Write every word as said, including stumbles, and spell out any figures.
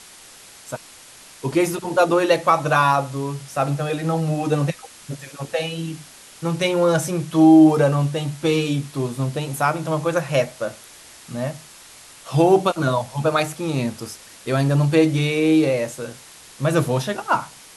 sabe? O case do computador, ele é quadrado, sabe? Então ele não muda, não tem, não tem, não tem uma cintura, não tem peitos, não tem, sabe? Então é uma coisa reta, né? Roupa não, roupa é mais quinhentos. Eu ainda não peguei essa, mas eu vou chegar lá.